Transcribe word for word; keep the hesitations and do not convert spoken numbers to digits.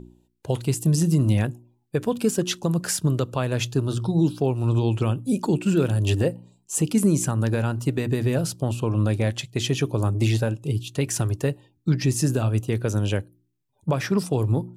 Podcast'imizi dinleyen ve podcast açıklama kısmında paylaştığımız Google formunu dolduran ilk otuz öğrencide sekiz Nisan'da Garanti B B V A sponsorluğunda gerçekleşecek olan Digital Age Tech Summit'e ücretsiz davetiye kazanacak. Başvuru formu